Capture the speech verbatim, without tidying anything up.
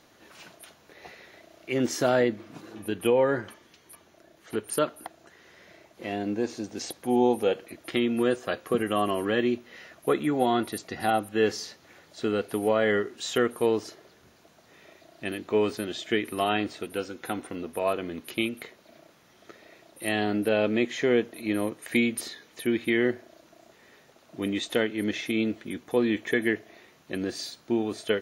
Inside the door flips up, and this is the spool that it came with. I put it on already. What you want is to have this so that the wire circles and it goes in a straight line so it doesn't come from the bottom and kink. And uh, make sure it, you know, it feeds through here. When you start your machine, you pull your trigger and this spool will start